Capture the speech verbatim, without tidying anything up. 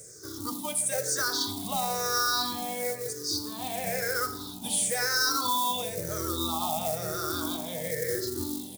Her footsteps as she climbs the stair, the shadow in her light.